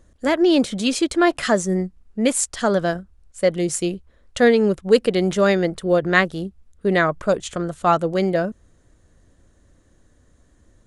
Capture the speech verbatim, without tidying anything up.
"Let me introduce you to my cousin, Miss Tulliver," said Lucy, turning with wicked enjoyment toward Maggie, who now approached from the farther window.